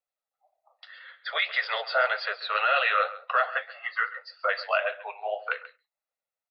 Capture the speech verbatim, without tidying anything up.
Tweak is an alternative to an earlier graphic user interface layer called Morphic.